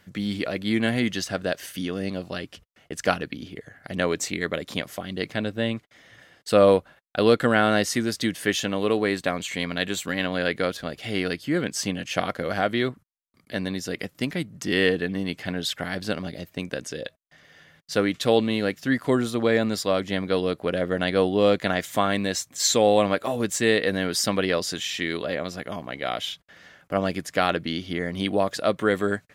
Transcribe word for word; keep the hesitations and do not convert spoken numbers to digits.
be like, you know how you just have that feeling of like, it's got to be here. I know it's here, but I can't find it kind of thing. So I look around and I see this dude fishing a little ways downstream, and I just randomly like go up to him like, hey, like, you haven't seen a Chaco, have you? And then he's like, I think I did. And then he kind of describes it. I'm like, I think that's it. So he told me like three quarters of the way on this log jam, go look, whatever. And I go look and I find this sole and I'm like, oh, it's it. And then it was somebody else's shoe. Like, I was like, oh my gosh. But I'm like, it's got to be here. And he walks upriver